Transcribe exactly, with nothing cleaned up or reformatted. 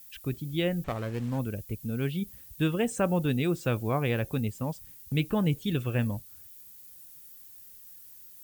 quotidienne par l'avènement de la technologie devrait s'abandonner au savoir et à la connaissance, mais qu'en est-il vraiment ?